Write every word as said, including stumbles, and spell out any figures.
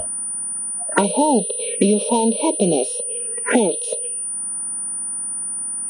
I hope you find happiness, friends.